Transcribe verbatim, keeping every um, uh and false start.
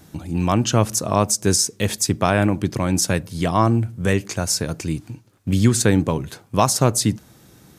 Ich bin Mannschaftsarzt des F C Bayern und betreuen seit Jahren Weltklasse-Athleten, wie Usain Bolt. Was hat sie